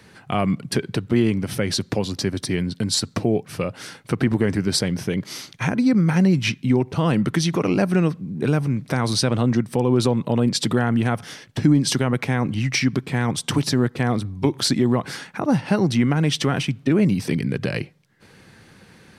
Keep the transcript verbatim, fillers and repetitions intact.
um, to, to being the face of positivity and, and support for, for people going through the same thing. How do you manage your time? Because you've got eleven thousand seven hundred followers on, on Instagram. You have two Instagram accounts, YouTube accounts, Twitter accounts, books that you write. How the hell do you manage to actually do anything in the day?